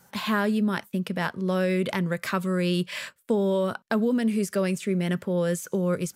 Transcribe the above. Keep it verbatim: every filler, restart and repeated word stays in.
how you might think about load and recovery for a woman who's going through menopause or is